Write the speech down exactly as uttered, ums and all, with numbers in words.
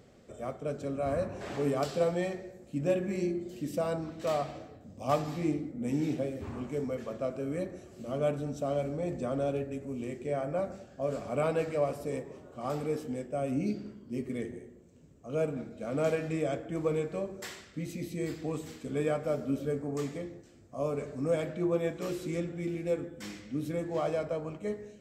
यात्रा चल रहा है, वो यात्रा में किधर भी किसान का भाग भी नहीं है बोल के मैं बताते हुए नागार्जुन सागर में जाना रेड्डी को लेके आना और हराने के वास्ते कांग्रेस नेता ही देख रहे हैं। अगर जाना रेड्डी एक्टिव बने तो पीसीसीआई पोस्ट चले जाता दूसरे को बोल के, और उन्होंने एक्टिव बने तो सीएलपी लीडर दूसरे को आ जाता बोल के